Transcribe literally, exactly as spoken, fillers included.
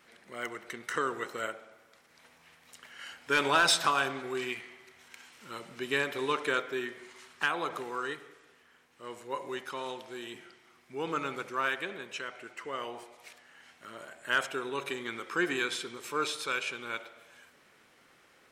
I would concur with that. Then last time we uh, began to look at the allegory of what we called the woman and the dragon in chapter twelve. Uh, after looking in the previous, in the first session at